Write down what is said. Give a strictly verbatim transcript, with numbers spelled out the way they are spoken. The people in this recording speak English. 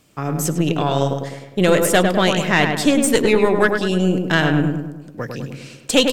jobs. We all, you know, at some point had kids that we were working, um, working, taking